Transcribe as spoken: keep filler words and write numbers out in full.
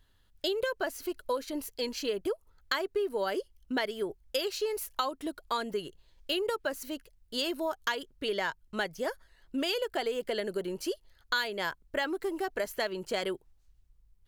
Indo Pacific oceans initiative ఐపిఓఐ మరియు Asians outlook on the Indo Pacific ఎఓఐపిల మధ్య మేలు కలయికలను గురించి ఆయన ప్రముఖంగా ప్రస్తావించారు.